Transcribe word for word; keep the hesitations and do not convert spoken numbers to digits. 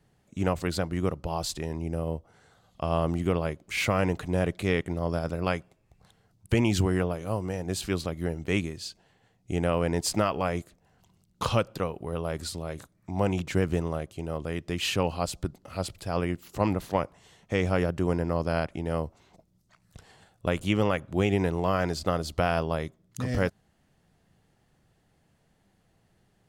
You know, for example, you go to Boston, you know, um, you go to like Shrine in Connecticut and all that. They're like venues where you're like, oh man, this feels like you're in Vegas, you know, and it's not like cutthroat where like it's like money driven, like, you know, they, they show hospi- hospitality from the front. Hey, how y'all doing and all that, you know, like even like waiting in line is not as bad, like compared. Yeah.